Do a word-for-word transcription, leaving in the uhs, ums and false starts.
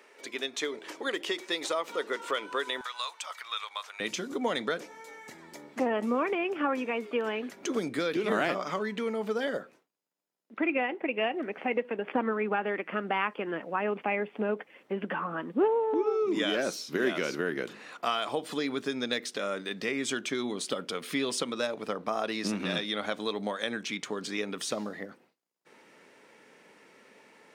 To get into, and we're going to kick things off with our good friend Brittany Merlot, talking a little Mother Nature. Good morning, Brett. Good morning. How are you guys doing? Doing good. Doing all right. How, how are you doing over there? Pretty good, pretty good. I'm excited for the summery weather to come back, and the wildfire smoke is gone. Woo! Woo! Yes, yes, very yes. good, very good. Uh, hopefully, within the next uh, days or two, we'll start to feel some of that with our bodies, mm-hmm. and uh, you know, have a little more energy towards the end of summer here.